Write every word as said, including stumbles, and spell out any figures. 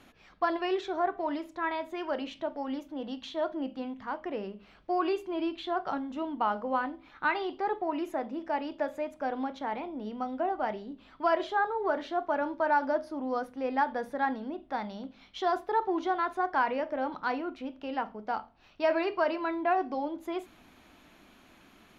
पनवेल शहर पोलीस ठाण्याचे वरिष्ठ पोलीस निरीक्षक नितीन ठाकरे, पोलीस निरीक्षक अंजुम बागवान आणि इतर पोलीस अधिकारी तसेच कर्मचाऱ्यांनी मंगळवारी वर्षानुवर्ष परंपरागत सुरू असलेला दसरा निमित्ताने शस्त्रपूजनाचा कार्यक्रम आयोजित केला होता। यावेळी परिमंडळ दोन चे